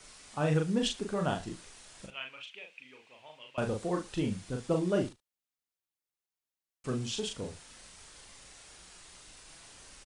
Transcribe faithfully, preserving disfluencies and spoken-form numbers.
I have missed the Carnatic, and I must get to Yokohama by the fourteenth at the latest. Francisco.